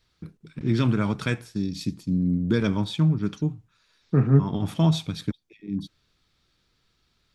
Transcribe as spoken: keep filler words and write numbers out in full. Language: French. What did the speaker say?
L'exemple de la retraite, c'est c'est une belle invention, je trouve, en, Mhm. en France, parce que c'est